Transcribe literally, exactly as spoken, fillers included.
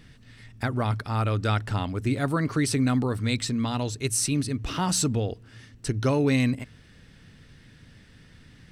At rock auto dot com. With the ever-increasing number of makes and models, it seems impossible to go in